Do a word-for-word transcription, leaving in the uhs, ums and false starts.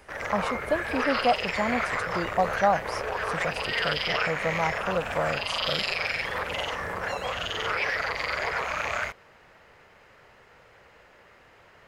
I should think you could get the janitor to do odd jobs, suggested Toga over a mouthful of broiled steak.